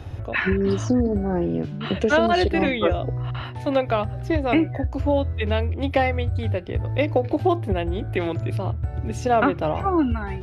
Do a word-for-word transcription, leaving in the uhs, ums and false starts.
ええ、そうなんや。私も知らんかった。そう、なんかちえさん国宝ってなんにかいめ聞いたけど、え、国宝って何って思ってさ、で調べたらそうなんや。